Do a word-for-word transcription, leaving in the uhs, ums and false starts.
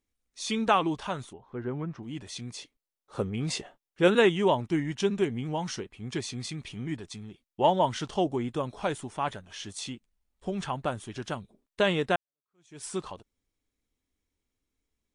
新大陆探索和人文主义的兴起。很明显，人类以往对于针对冥王水平这行星频率的经历，往往是透过一段快速发展的时期，通常伴随着战鼓，但也带科学思考的